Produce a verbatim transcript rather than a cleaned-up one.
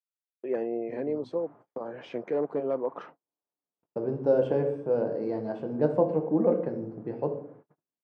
يعني هاني مصاب، عشان كده ممكن يلعب أكرم. طب انت شايف، يعني عشان جت فترة كولر كان بيحط